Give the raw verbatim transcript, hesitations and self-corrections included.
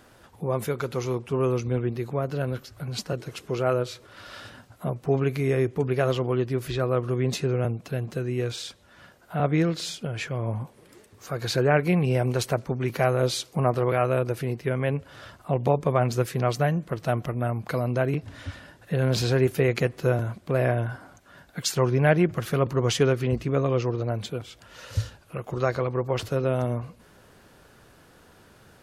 Ho vam fer el catorze d'octubre de dos mil vint-i-quatre, han, han estat exposades al públic i publicades al butlletí oficial de la província durant trenta dies hàbils. Això fa que s'allarguin i hem d'estar publicades una altra vegada definitivament al B O P abans de finals d'any. Per tant, per anar amb calendari era necessari fer aquest ple extraordinari per fer l'aprovació definitiva de les ordenances. Recordar que la proposta de